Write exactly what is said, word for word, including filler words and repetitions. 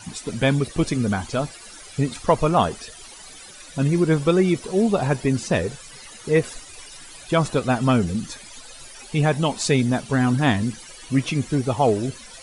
that Ben was putting the matter in its proper light, and he would have believed all that had been said if, just at that moment, he had not seen that brown hand reaching through the hole